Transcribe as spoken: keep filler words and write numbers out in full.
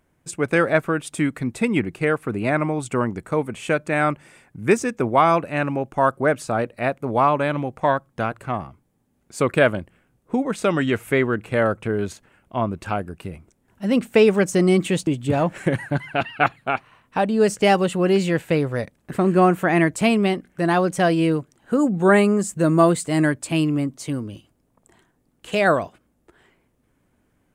With their efforts to continue to care for the animals during the COVID shutdown, visit the Wild Animal Park website at the wild animal park dot com. So, Kevin, who were some of your favorite characters on The Tiger King? I think favorites and interests, Joe. How do you establish what is your favorite? If I'm going for entertainment, then I would tell you, who brings the most entertainment to me? Carol.